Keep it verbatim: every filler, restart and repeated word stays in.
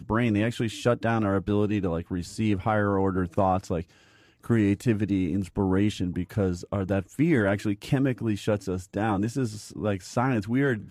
brain. They actually shut down our ability to like receive higher order thoughts like creativity, inspiration, because our, that fear actually chemically shuts us down. This is like science. We are